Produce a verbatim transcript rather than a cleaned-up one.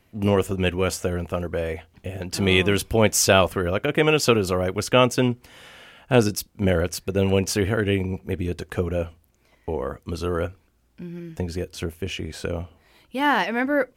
north of the Midwest there in Thunder Bay. And to oh. me, there's points south where you're like, okay, Minnesota's all right. Wisconsin has its merits, but then once you're hitting maybe a Dakota or Missouri, mm-hmm. things get sort of fishy. So, yeah, I remember